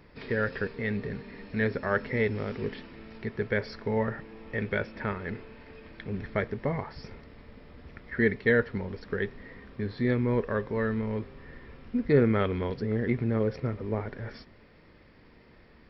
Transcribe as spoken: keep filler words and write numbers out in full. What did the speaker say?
character ending. And there's the arcade mode, which get the best score and best time when you fight the boss. Create a character mode is great. Museum mode or glory mode. There's a good amount of modes in here, even though it's not a lot. That's